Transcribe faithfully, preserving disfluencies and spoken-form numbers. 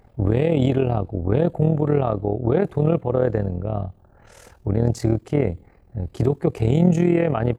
왜 일을 하고 왜 공부를 하고 왜 돈을 벌어야 되는가? 우리는 지극히 기독교 개인주의에 많이